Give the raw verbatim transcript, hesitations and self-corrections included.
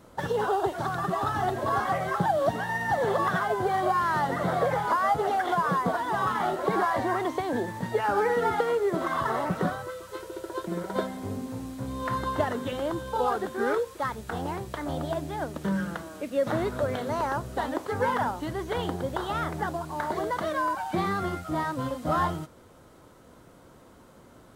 Yeah, we're here to save you. Got a game for the group? Got a singer or maybe a zoo? If you're Booth or you're Lil, send us the riddle. To the Z, to the M, double O in the middle. Tell me, tell me what